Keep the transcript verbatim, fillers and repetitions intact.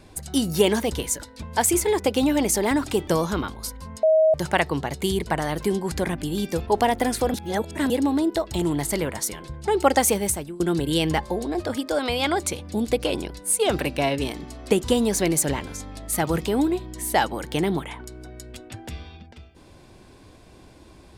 y llenos de queso. Así son los tequeños venezolanos que todos amamos. Esto es para compartir, para darte un gusto rapidito o para transformar cualquier momento en una celebración. No importa si es desayuno, merienda o un antojito de medianoche, un tequeño siempre cae bien. Tequeños venezolanos. Sabor que une, sabor que enamora.